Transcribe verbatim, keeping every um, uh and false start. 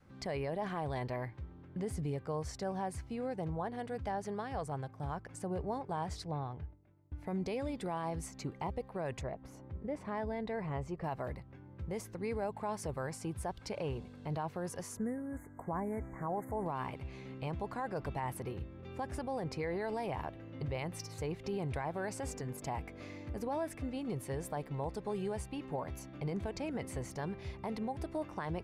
Toyota Highlander. This vehicle still has fewer than one hundred thousand miles on the clock, so it won't last long. From daily drives to epic road trips, this Highlander has you covered. This three-row crossover seats up to eight and offers a smooth, quiet, powerful ride, ample cargo capacity, flexible interior layout, advanced safety and driver assistance tech, as well as conveniences like multiple U S B ports, an infotainment system, and multiple climate